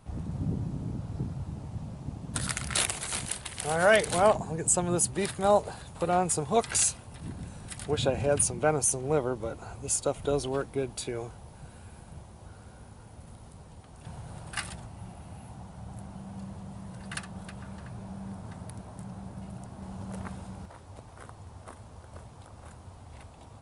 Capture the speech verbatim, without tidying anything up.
Alright, well, I'll get some of this beef melt, put on some hooks. Wish I had some venison liver, but this stuff does work good too.